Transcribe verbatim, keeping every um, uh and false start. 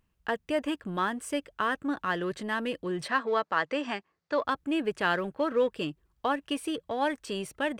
अत्यधिक मानसिक आत्म आलोचना में उलझा हुआ पाते हैं तो अपने विचारों को रोकें और किसी और चीज़ पर